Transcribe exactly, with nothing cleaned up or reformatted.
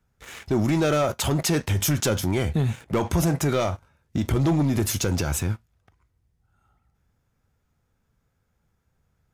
근데 우리나라 전체 대출자 중에 네. 몇 퍼센트가 이 변동금리 대출자인지 아세요?